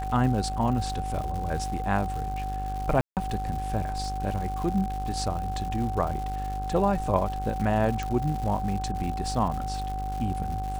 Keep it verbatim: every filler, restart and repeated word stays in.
I'm as honest a fellow as the average, but I have to confess that I couldn't decide to do right till I thought that Madge wouldn't want me to be dishonest, even